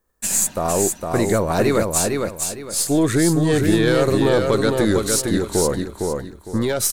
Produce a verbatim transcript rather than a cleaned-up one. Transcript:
Стал, стал приговаривать, приговаривать, служи мне верно, богатырский конь, не